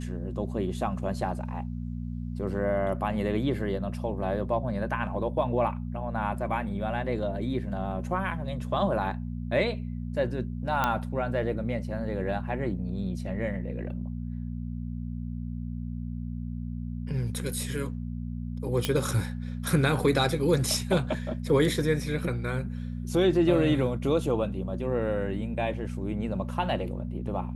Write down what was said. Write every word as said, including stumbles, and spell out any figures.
纸都可以上传下载，就是把你这个意识也能抽出来，就包括你的大脑都换过了，然后呢再把你原来这个意识呢唰给你传回来，哎，在这那突然在这个面前的这个人还是你以前认识这个人吗？嗯，这个其实我觉得很很难回答这个问题啊，就我一时间其实很难。所以这就是一种哲学问题嘛，就是应该是属于你怎么看待这个问题，对吧？